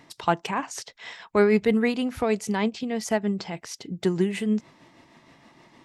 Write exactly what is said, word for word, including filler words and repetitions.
podcast, where we've been reading Freud's nineteen oh seven text, Delusions.